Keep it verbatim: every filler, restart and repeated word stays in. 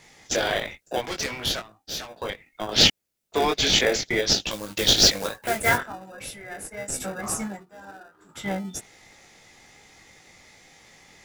在广播节目上相会，然后多支持 S B S 中文电视新闻。大家好，我是 S B S 中文新闻的主持人。